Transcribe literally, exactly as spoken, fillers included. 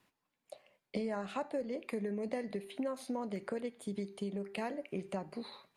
et a rappelé que le modèle de financement des collectivités locales est à bout.